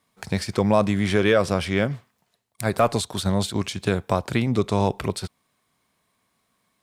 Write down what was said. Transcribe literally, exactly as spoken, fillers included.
nech si to mladý vyžerie a zažije. Aj táto skúsenosť určite patrí do toho procesu.